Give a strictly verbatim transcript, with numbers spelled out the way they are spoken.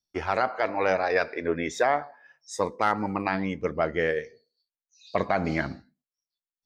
diharapkan oleh rakyat Indonesia serta memenangi berbagai pertandingan.